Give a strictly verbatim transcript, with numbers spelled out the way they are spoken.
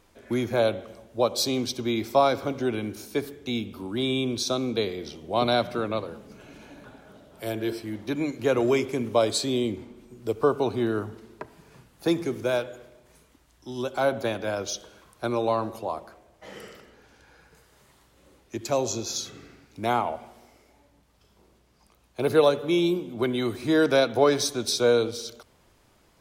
We've had what seems to be five hundred fifty green Sundays, one after another. And if you didn't get awakened by seeing the purple here, think of that Advent as an alarm clock. It tells us now. And if you're like me, when you hear that voice that says,